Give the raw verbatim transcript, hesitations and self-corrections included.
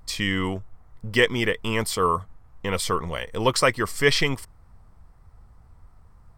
to get me to answer in a certain way. It looks like you're fishing